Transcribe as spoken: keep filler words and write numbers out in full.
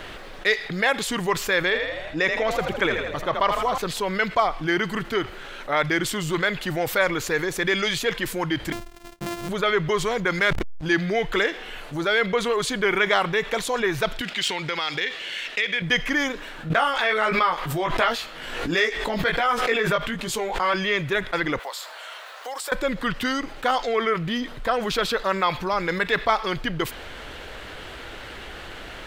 et mettre sur votre C V les concepts clés. Parce que parfois, ce ne sont même pas les recruteurs euh, des ressources humaines qui vont faire le C V, c'est des logiciels qui font des tri. Vous avez besoin de mettre les mots-clés, vous avez besoin aussi de regarder quelles sont les aptitudes qui sont demandées et de décrire dans également vos tâches les compétences et les aptitudes qui sont en lien direct avec le poste. Pour certaines cultures, quand on leur dit, quand vous cherchez un emploi, ne mettez pas un type de...